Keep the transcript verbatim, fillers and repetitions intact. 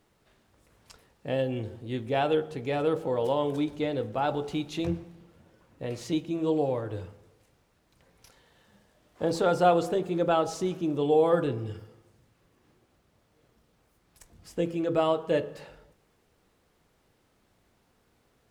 And you've gathered together for a long weekend of Bible teaching and seeking the Lord. And so as I was thinking about seeking the Lord, and I was thinking about that